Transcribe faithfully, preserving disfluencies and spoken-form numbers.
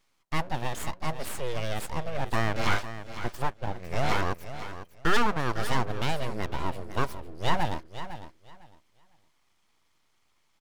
en de Russen en de Syriërs en de Jordaniërs, het wordt nog heel wat, allemaal dezelfde mening hebben over wat we willen.